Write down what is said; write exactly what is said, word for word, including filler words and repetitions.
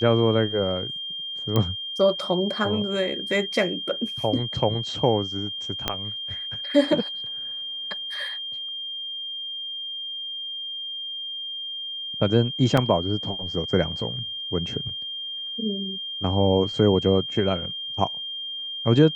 叫做那个什么什么同汤之类的，直接降等。同同臭之之汤。反正异乡堡就是同时有这两种温泉，嗯，然后所以我就去那边泡。我觉得